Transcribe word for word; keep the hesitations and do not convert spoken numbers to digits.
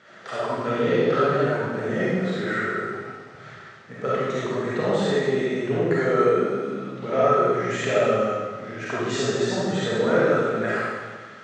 accompagner, très bien accompagner, parce que je n'ai pas toutes les compétences, et, et donc, euh, voilà, jusqu'à, jusqu'au dix-sept décembre, jusqu'à Noël,